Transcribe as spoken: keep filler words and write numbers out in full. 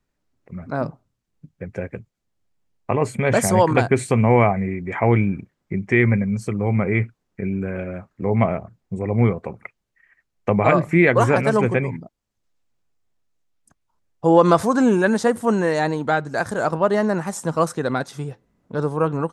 تمام. اه. فهمتها كده. خلاص ماشي، بس يعني هو كده ما القصة إن هو يعني بيحاول ينتقم من الناس اللي هم إيه، ال- اللي هم ظلموه يعتبر. طب هل اه في راح أجزاء قتلهم نازلة كلهم تاني؟ بقى. هو المفروض ان اللي انا شايفه ان يعني بعد اخر الاخبار، يعني انا حاسس ان خلاص كده ما عادش فيها جاد اوف راجناروك.